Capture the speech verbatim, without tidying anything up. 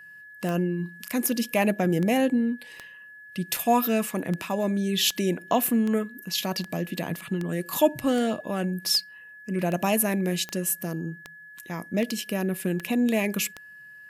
dann kannst du dich gerne bei mir melden. Die Tore von Empower Me stehen offen. Es startet bald wieder einfach eine neue Gruppe und wenn du da dabei sein möchtest, dann ja, melde dich gerne für ein Kennenlerngespräch.